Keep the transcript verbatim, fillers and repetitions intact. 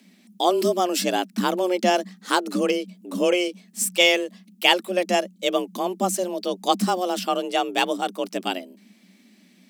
অন্ধ মানুষেরা থার্মোমিটার, হাতঘড়ি, ঘড়ি, স্কেল, ক্যালকুলেটর এবং কম্পাসের মতো কথা বলা সরঞ্জাম ব্যবহার করতে পারেন।